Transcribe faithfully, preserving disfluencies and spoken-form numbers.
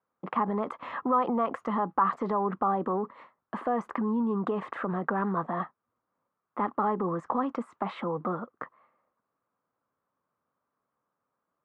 cabinet, right next to her battered old Bible, a First Communion gift from her grandmother. That Bible was quite a special book.